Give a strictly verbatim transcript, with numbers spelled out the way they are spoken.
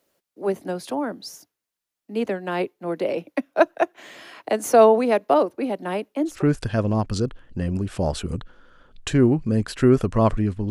with no storms, neither night nor day. And so we had both. We had night and truth to have an opposite, namely falsehood. Two makes truth a property of belief.